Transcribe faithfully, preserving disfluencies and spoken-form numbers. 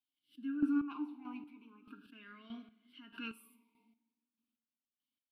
There was one that was really pretty, like the barrel had this